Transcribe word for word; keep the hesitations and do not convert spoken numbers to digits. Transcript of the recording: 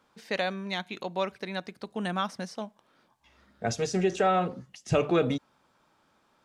firem nějaký obor, který na TikToku nemá smysl? Já si myslím, že třeba celkově být